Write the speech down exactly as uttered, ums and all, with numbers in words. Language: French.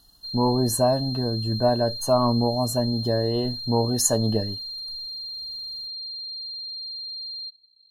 Moruzang du bas latin Moranzanigae, Morus Anigae.